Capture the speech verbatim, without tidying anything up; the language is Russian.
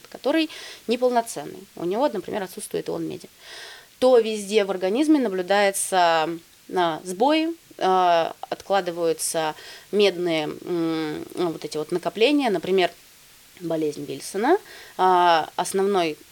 который неполноценный, у него, например, отсутствует ион меди, то везде в организме наблюдается сбои, откладываются медные вот эти вот накопления, например, болезнь Вильсона. Основной